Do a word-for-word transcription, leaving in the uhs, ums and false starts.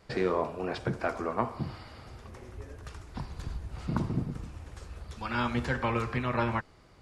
Ha sido un espectáculo, ¿no? Buenas, mister Pablo del Pino, Radio Mar